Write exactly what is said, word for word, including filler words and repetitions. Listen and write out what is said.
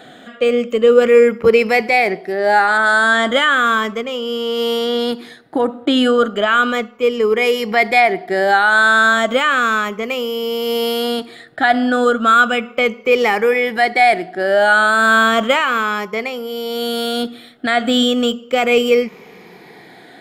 திருவருள் புரிவதற்கு ஆராதனை, கொட்டியூர் கிராமத்தில் உறைவதற்கு ஆராதனை, கண்ணூர் மாவட்டத்தில் அருள்வதற்கு ஆராதனை, நதி நிக்கரையில்